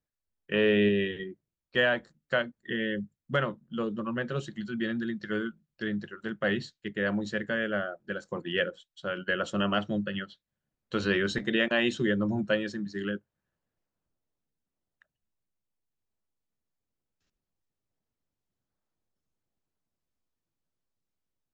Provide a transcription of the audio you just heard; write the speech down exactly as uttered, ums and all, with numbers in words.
Eh, que, a- ca- eh, bueno, los- normalmente los ciclistas vienen del interior del, del interior del país, que queda muy cerca de la, de las cordilleras, o sea, de la zona más montañosa. Entonces ellos se crían ahí subiendo montañas en bicicleta.